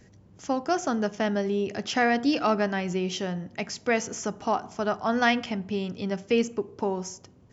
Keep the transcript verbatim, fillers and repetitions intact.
Focus on the Family, a charity organisation, expressed support for the online campaign in a Facebook post